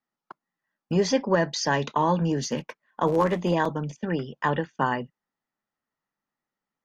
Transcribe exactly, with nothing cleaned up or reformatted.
Music website AllMusic awarded the album three out of five.